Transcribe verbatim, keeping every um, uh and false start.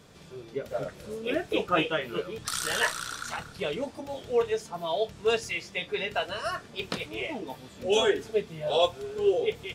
いや、普通のやつを買いたいのよ。さっきはよくも俺様を無視してくれたな。おい、詰めてやる。